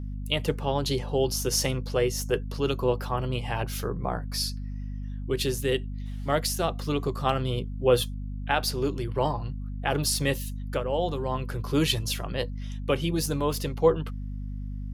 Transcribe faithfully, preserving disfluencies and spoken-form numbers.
anthropology holds the same place that political economy had for Marx, which is that Marx thought political economy was absolutely wrong. Adam Smith got all the wrong conclusions from it, but he was the most important